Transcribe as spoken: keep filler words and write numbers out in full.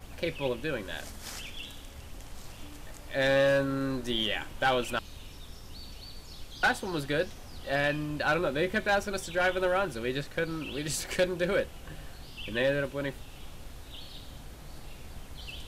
capable of doing that. And yeah, that was not. Last one was good, and I don't know. They kept asking us to drive in the runs, and we just couldn't. We just couldn't do it, and they ended up winning.